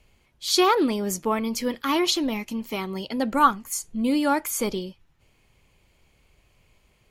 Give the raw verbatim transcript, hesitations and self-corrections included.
Shanley was born into an Irish-American family in the Bronx, New York City.